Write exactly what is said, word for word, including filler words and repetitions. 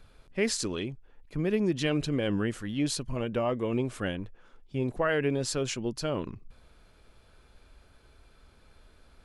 Hastily committing the gem to memory for use upon a dog-owning friend, he inquired in a sociable tone,